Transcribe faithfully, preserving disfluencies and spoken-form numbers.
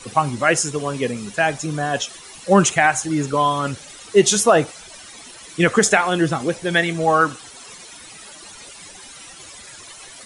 Roppongi Vice is the one getting the tag team match. Orange Cassidy is gone. It's just like, you know, Chris Statlander's not with them anymore.